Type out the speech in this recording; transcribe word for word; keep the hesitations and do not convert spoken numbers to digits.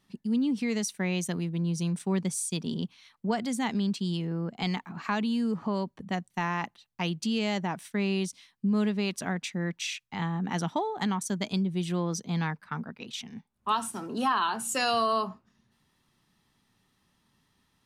when you hear this phrase that we've been using for the city, what does that mean to you? And how do you hope that that idea, that phrase motivates our church um, as a whole and also the individuals in our congregation? Awesome. Yeah. So